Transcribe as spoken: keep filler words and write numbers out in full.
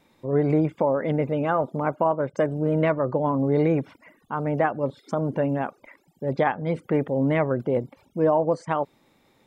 relief or anything else. My father said we never go on relief. I mean, that was something that the Japanese people never did. We always helped.